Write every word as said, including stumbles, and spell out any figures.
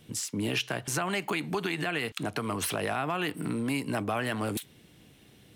smještaj. Za one koji budu i dalje na tome ustrajavali, mi nabavljamo